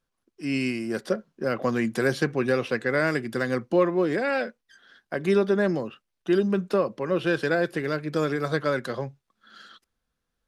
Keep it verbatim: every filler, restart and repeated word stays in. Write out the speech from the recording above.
y ya está. Ya cuando interese, pues ya lo sacarán, le quitarán el polvo y ¡ah! Aquí lo tenemos. ¿Quién lo inventó? Pues no sé, será este que le ha quitado y le ha sacado del cajón.